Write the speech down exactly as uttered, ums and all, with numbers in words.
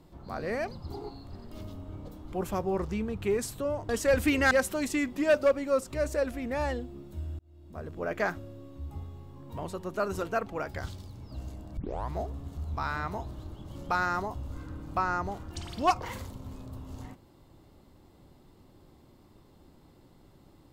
Vale. Por favor, dime que esto es el final. Ya estoy sintiendo, amigos, que es el final. Vale, por acá. Vamos a tratar de saltar por acá. Vamos, vamos, vamos, vamos. ¡Wow!